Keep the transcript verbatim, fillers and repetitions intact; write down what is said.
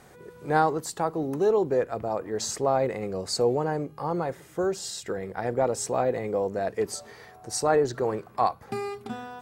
Now let's talk a little bit about your slide angle. So when I'm on my first string, I have got a slide angle that it's, the slide is going up.